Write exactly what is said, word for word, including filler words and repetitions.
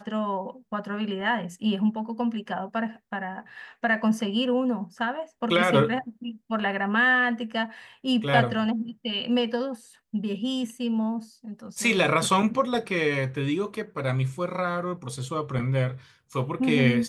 cuatro, cuatro habilidades y es un poco complicado para, para, para conseguir uno, ¿sabes? Porque Claro, siempre es así, por la gramática y claro. patrones, este, métodos viejísimos, Sí, la entonces, razón por la que te digo que para mí fue raro el proceso de aprender fue porque ujú,